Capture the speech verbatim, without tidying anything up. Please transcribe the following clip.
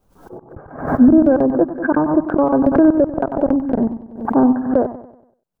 We were just trying to draw a little bit of attention. Thanks, Sid.